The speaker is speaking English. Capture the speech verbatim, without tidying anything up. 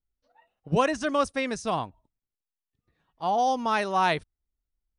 What is their most famous song? All My Life.